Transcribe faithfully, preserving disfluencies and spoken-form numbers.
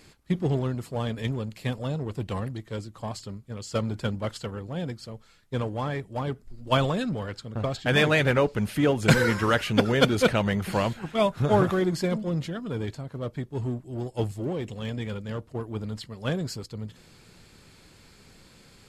People who learn to fly in England can't land worth a darn because it costs them, you know, seven to ten bucks to every landing. So, you know, why why why land more? It's going to cost you. And money. They land in open fields in any direction the wind is coming from. Well, or a great example in Germany, they talk about people who will avoid landing at an airport with an instrument landing system. And